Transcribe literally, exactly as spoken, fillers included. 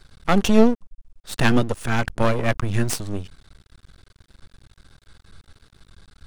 "Aren't you?" stammered the fat boy apprehensively.